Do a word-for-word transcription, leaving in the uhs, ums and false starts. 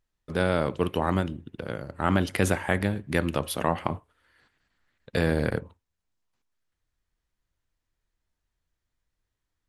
ده برضو عمل آه، عمل كذا حاجة جامدة بصراحة. آه،